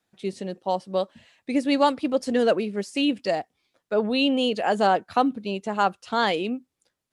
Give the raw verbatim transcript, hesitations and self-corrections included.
to you as soon as possible, because we want people to know that we've received it. But we need, as a company, to have time